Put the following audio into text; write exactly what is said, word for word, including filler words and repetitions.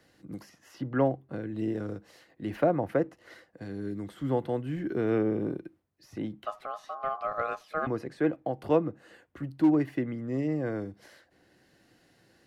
donc ciblant euh, les, euh, les femmes en fait. Euh, donc sous-entendu, euh, c'est une relation homosexuelle entre hommes plutôt efféminés. Euh,